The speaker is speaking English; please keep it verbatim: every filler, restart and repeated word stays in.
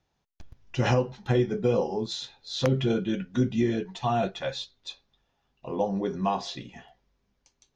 To help pay the bills, Sota did Goodyear tire tests along with Marcy.